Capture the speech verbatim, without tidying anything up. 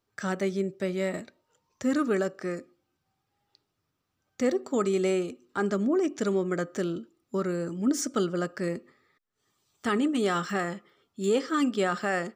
கதையின் பெயர் தெருவிளக்கு. தெருக்கோடியிலே அந்த மூளை திரும்பும் இடத்தில் ஒரு முனிசிபல் விளக்கு தனிமையாக ஏகாங்கியாக